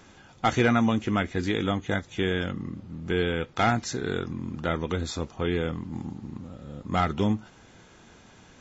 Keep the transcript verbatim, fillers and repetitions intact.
اخیراً هم بانک مرکزی اعلام کرد که به قطع در واقع حساب‌های مردم